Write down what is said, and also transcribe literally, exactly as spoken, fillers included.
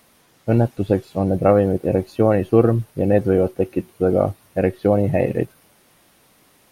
Õnnetuseks on need ravimid erektsioonisurm ja need võivad tekitada ka erektsioonihäireid.